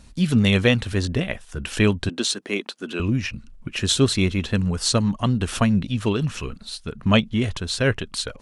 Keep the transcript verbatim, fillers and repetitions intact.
Even the event of his death had failed to dissipate the delusion, which associated him with some undefined evil influence that might yet assert itself.